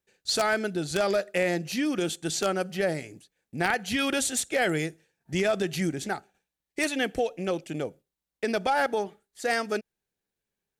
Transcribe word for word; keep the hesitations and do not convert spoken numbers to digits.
Simon the Zealot, and Judas, the son of James. Not Judas Iscariot, the other Judas. Now, here's an important note to note. In the Bible, Sam Van